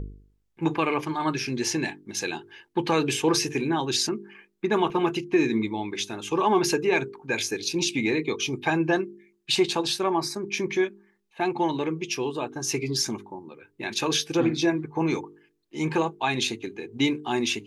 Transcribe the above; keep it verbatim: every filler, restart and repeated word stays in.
Bu paragrafın ana düşüncesi ne mesela? Bu tarz bir soru stiline alışsın. Bir de matematikte dediğim gibi on beş tane soru. Ama mesela diğer dersler için hiçbir gerek yok. Şimdi fenden bir şey çalıştıramazsın. Çünkü fen konuların birçoğu zaten sekizinci sınıf konuları. Yani çalıştırabileceğin bir konu yok. İnkılap aynı şekilde. Din aynı şekilde.